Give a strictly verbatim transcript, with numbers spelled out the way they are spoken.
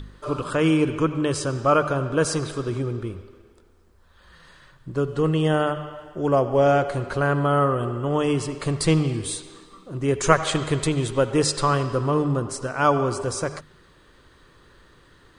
Good khair, goodness and barakah and blessings for the human being. The dunya, all our work and clamor and noise, it continues. And the attraction continues, but this time, the moments, the hours, the seconds.